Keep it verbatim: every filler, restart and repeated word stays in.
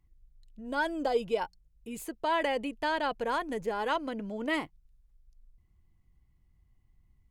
नंद आई गेआ! इस प्हाड़ै दी धारा परा नजारा मनमोह्ना ऐ!